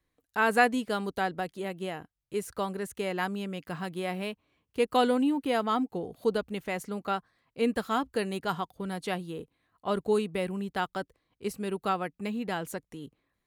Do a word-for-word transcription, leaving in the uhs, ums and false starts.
آزادی کا مطالبہ کیا گیا اس کانگریس کے اعلامیے میں کہا گیا ہے کہ کالونیوں کے عوام کو خود اپنے فیصلوں کا انتخاب کرنے کا حق ہونا چاہیے اور کوئی بیرونی طاقت اس میں رکاوٹ نہیں ڈال سکتی۔